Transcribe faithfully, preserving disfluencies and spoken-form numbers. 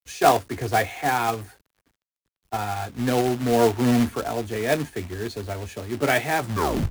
shelf because I have uh, no more room for L J N figures, as I will show you, but I have